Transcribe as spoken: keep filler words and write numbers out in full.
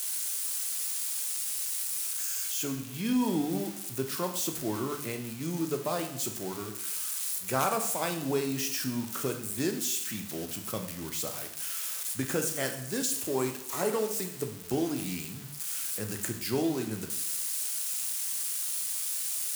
So you, the Trump supporter, and you, the Biden supporter, gotta find ways to convince people to come to your side. Because at this point, I don't think the bullying and the cajoling and the